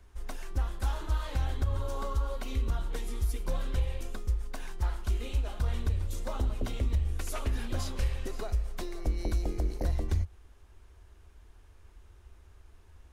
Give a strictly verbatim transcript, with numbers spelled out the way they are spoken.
Na kama ya nogi mapenzi usikone. Akiringa kwende chukua mwingine. Something yonge.